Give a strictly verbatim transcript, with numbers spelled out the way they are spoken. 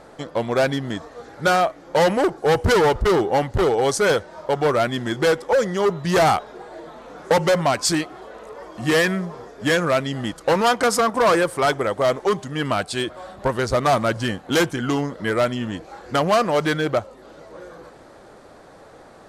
or running mate. Now, or move or pay or pay on pay or say or running mate. But on your beer or be matchy yen yen running mate. On one can crow your flag, but I on to me matchy Professor Nana Jane, let alone the running mate. Now, one or the neighbor.